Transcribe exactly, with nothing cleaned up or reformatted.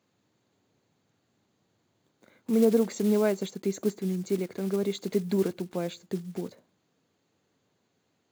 У меня друг сомневается что ты искусственный интеллект он говорит что ты дура тупая что ты бот